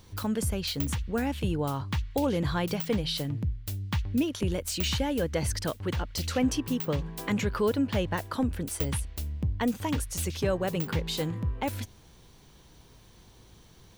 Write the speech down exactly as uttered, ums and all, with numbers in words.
conversations wherever you are, all in high definition. Meetly lets you share your desktop with up to twenty people and record and playback conferences. And thanks to secure web encryption, everything